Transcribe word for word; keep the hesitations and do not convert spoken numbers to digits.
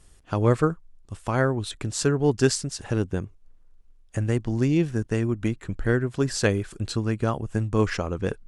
However, the fire was a considerable distance ahead of them, and they believed that they would be comparatively safe until they got within bowshot of it.